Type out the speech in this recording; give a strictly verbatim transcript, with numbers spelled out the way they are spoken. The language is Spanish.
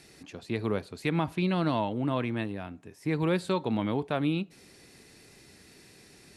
Si es grueso. Si es más fino, no, una hora y media antes. Si es grueso, como me gusta a mí,